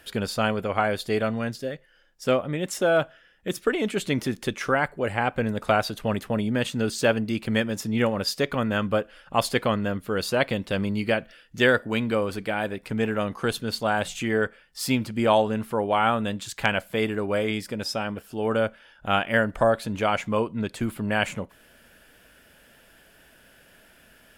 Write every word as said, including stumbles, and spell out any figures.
He's going to sign with Ohio State on Wednesday. So, I mean, it's uh, it's pretty interesting to to track what happened in the class of twenty twenty. You mentioned those seven decommitments, and you don't want to stick on them, but I'll stick on them for a second. I mean, you got Derek Wingo as a guy that committed on Christmas last year, seemed to be all in for a while, and then just kind of faded away. He's going to sign with Florida. Uh, Aaron Parks and Josh Moten, the two from National